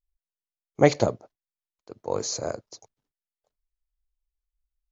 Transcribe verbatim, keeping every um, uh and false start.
"Mektab," the boy said.